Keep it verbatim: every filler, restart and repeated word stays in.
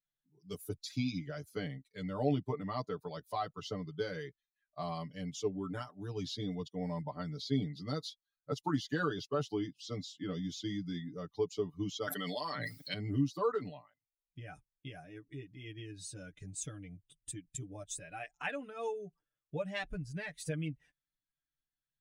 the fatigue, I think, and they're only putting him out there for like five percent of the day. Um, and so we're not really seeing what's going on behind the scenes. And that's, that's pretty scary, especially since, you know, you see the uh, clips of who's second in line and who's third in line. Yeah. Yeah. It, it, it is uh, concerning to, to watch that. I, I don't know what happens next. I mean,